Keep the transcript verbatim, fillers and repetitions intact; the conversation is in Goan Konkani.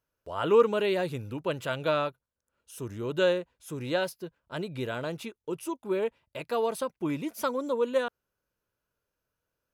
वालोर मरे ह्या हिंदू पंचांगाक! सुर्योदय, सुर्यास्त आनी गिराणांची अचूक वेळ एका वर्सा पयलींच सांगून दवरल्या!